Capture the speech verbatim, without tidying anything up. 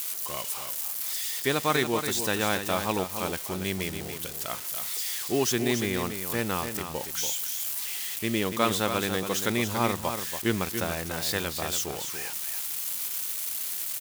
Vielä pari vuotta sitä jaetaan halukkaille, kun nimi muutetaan. Uusi nimi on Penalty Box. Nimi on kansainvälinen, koska niin harva ymmärtää enää selvää suomea.